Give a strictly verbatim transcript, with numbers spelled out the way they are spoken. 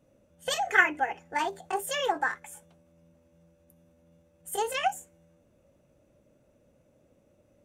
Thin cardboard, like a cereal box. Scissors.